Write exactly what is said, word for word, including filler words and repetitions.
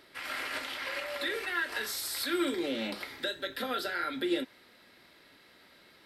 Do not assume that because I'm being